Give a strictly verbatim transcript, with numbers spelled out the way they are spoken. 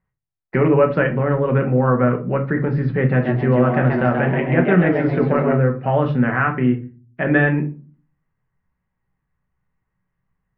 go to the website, learn a little bit more about what frequencies to pay attention to, all that kind of stuff, and, and get their mixes to a point where they're polished and they're happy. And then